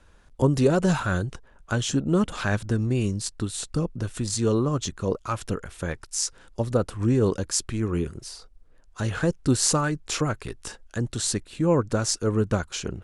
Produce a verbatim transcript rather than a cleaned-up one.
On the other hand, I should not have the means to stop the physiological after-effects of that real experience. I had to sidetrack it and to secure thus a reduction,